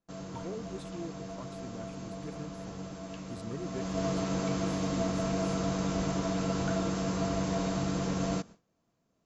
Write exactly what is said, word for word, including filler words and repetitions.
The whole history of the Clarksville National is different from his many victories.